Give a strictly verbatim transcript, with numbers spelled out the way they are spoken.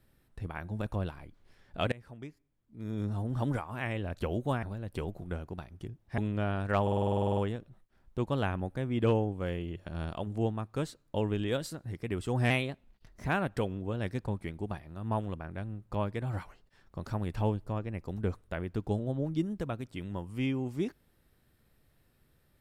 thì bạn cũng phải coi lại. Ở đây không biết không không rõ ai là chủ của ai, phải là chủ cuộc đời của bạn chứ. Hôm uh, rồi á, tôi có làm một cái video về uh, ông vua Marcus Aurelius á, thì cái điều số hai á khá là trùng với lại cái câu chuyện của bạn á. Mong là bạn đã coi cái đó rồi, còn không thì thôi coi cái này cũng được, tại vì tôi cũng không có muốn dính tới ba cái chuyện mà view viết